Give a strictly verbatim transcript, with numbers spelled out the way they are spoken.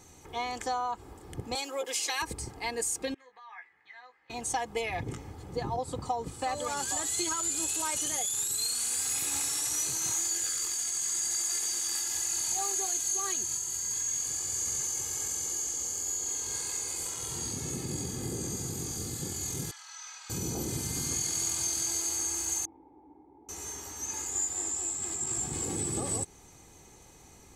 and uh, main rotor shaft and the spindle bar, you know, inside there. They're also called feathering so, uh, bar. Let's see how it will fly today. There we go, it's flying.